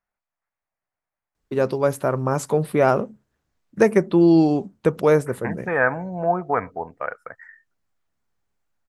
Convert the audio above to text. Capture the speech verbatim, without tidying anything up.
Y ya tú vas a estar más confiado de que tú te puedes Sí, defender. es un muy buen punto ese.